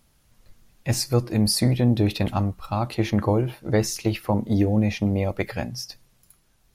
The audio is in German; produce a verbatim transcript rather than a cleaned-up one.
Es wird im Süden durch den Ambrakischen Golf westlich vom Ionischen Meer begrenzt.